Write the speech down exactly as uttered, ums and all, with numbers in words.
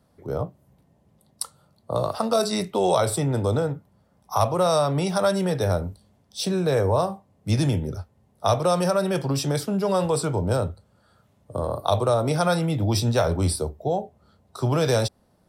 고요. 어, 한 가지 또 알 수 있는 거는 아브라함이 하나님에 대한 신뢰와 믿음입니다. 아브라함이 하나님의 부르심에 순종한 것을 보면 어, 아브라함이 하나님이 누구신지 알고 있었고 그분에 대한